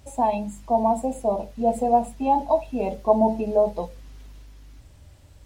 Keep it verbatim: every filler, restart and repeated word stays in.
Sainz como asesor y a Sebastián Ogier como piloto.